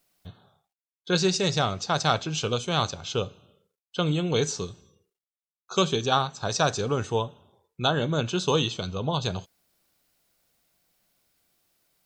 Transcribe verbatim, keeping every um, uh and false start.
这些现象恰恰支持了炫耀假设，正因为此，科学家才下结论说，男人们之所以选择冒险的